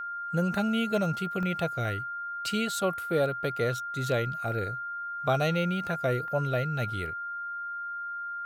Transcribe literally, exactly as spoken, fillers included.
नोंथांनि गोनांथिफोरनि थाखाय थि सफ्टवेयर पैकेज डिजाइन आरो बानायनायनि थाखाय अनलाइन नागिर।